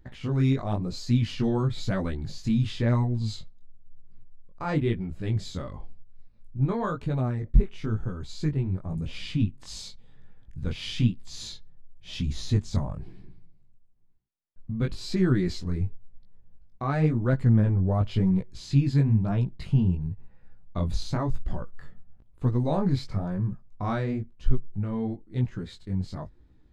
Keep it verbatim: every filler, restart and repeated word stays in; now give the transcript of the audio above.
actually on the seashore selling seashells? I didn't think so. Nor can I picture her sitting on the sheets, the sheets she sits on. But seriously, I recommend watching season nineteen of South Park. For the longest time, I took no interest in South Park.